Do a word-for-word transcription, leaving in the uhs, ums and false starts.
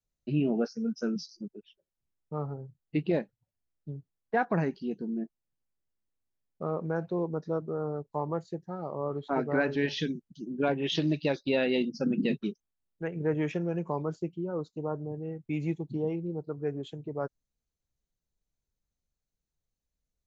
नहीं होगा civil services में कुछ। हाँ हाँ। ठीक है। हम्म। क्या पढ़ाई की है तुमने? अ, मैं तो मतलब कॉमर्स से था, और उसके हाँ, बाद ग्रेजुएशन। ग्रेजुएशन में क्या किया या इन सब में क्या किया? नहीं, ग्रेजुएशन मैंने कॉमर्स से किया, उसके बाद मैंने पीजी तो किया ही नहीं, मतलब ग्रेजुएशन के बाद